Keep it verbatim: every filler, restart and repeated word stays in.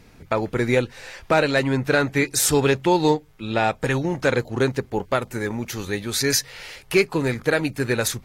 pago predial para el año entrante. Sobre todo, la pregunta recurrente por parte de muchos de ellos es ¿qué con el trámite de la